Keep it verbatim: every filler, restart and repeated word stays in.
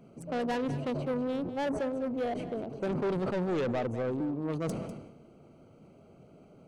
z kolegami, z przyjaciółmi. Bardzo lubię śpiewać. Ten chór wychowuje bardzo i można